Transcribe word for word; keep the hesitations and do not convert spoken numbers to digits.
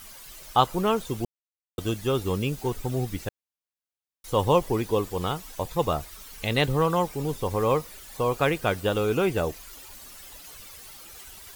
আপোনাৰ চুবুৰীত প্ৰযোজ্য জ'নিং ক'ডসমূহ বিচাৰি চহৰ পৰিকল্পনা অথবা এনে ধৰণৰ কোনো চহৰৰ চৰকাৰী কাৰ্যালয়লৈ যাওক।